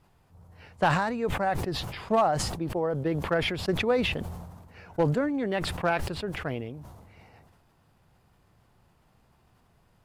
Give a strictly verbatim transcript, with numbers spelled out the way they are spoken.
So how do you practice trust before a big pressure situation? Well, during your next practice or training,